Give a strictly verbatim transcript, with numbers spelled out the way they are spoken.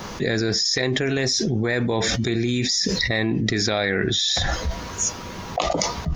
as a centerless web of beliefs and desires.